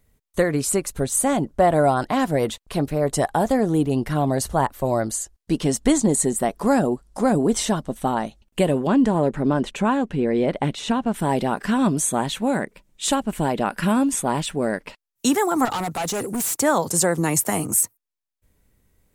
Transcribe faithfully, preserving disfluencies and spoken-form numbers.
thirty-six percent better on average compared to other leading commerce platforms. Because businesses that grow, grow with Shopify. Get a one dollar per month trial period at shopify.com slash work. Shopify.com slash work. Even when we're on a budget, we still deserve nice things.